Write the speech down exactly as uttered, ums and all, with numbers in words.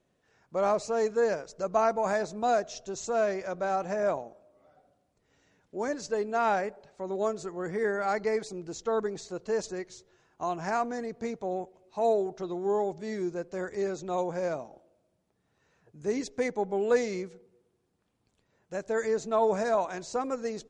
But I'll say this, the Bible has much to say about hell. Wednesday night, for the ones that were here, I gave some disturbing statistics on how many people hold to the worldview that there is no hell. These people believe that there is no hell, and some of these